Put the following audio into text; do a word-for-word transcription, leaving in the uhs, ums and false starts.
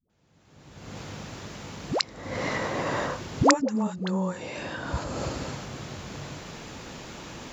под водой